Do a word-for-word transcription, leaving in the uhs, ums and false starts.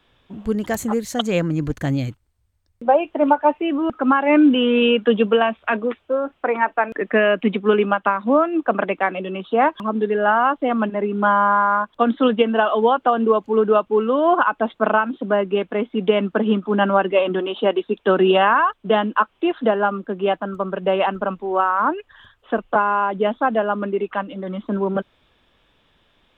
Bu Nika sendiri saja yang menyebutkannya. Baik, terima kasih Bu. Kemarin di tujuh belas Agustus peringatan ke tujuh puluh lima tahun kemerdekaan Indonesia. Alhamdulillah saya menerima Konsul Jenderal Award tahun dua ribu dua puluh atas peran sebagai Presiden Perhimpunan Warga Indonesia di Victoria dan aktif dalam kegiatan pemberdayaan perempuan serta jasa dalam mendirikan Indonesian Women